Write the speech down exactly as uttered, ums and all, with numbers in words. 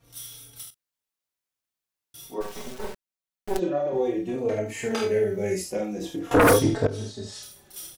There's another way to do it. I'm sure that everybody's done this before because it's just